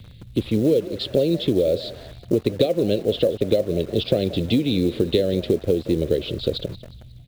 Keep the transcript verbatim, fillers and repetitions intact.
If you would, explain to us what the government, we'll start with the government, is trying to do to you for daring to oppose the immigration system.